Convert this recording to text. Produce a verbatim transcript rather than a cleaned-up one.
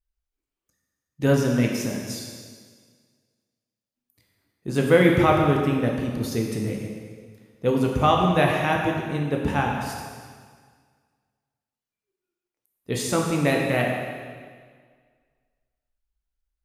doesn't make sense. It's a very popular thing that people say today. There was a problem that happened in the past. There's something that, that